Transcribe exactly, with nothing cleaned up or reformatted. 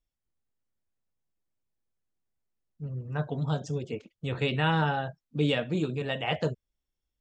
Ừ, nó cũng hên xui chị, nhiều khi nó bây giờ ví dụ như là đã từng